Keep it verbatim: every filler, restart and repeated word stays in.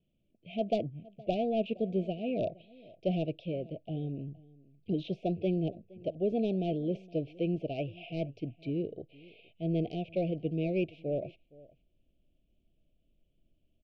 had that biological desire to have a kid. Um, it was just something that, that wasn't on my list of things that I had to do. And then after I had been married for